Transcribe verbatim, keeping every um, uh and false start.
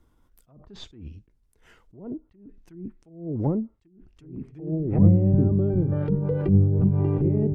Up to speed. One, two, three, four, one, two, three, four, one, hammer.